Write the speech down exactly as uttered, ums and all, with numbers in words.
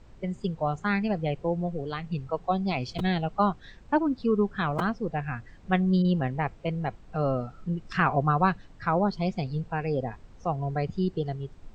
เป็นสิ่งก่อสร้างที่แบบใหญ่โตโมโหลานหินก็ก้อนใหญ่ใช่ไหมแล้วก็ถ้าคุณคิวดูข่าวล่าสุดอะค่ะมันมีเหมือนแบบเป็นแบบเออข่าวออกมาว่าเขาอะใช้แสงอินฟราเรดอะส่องลงไปที่พีระมิด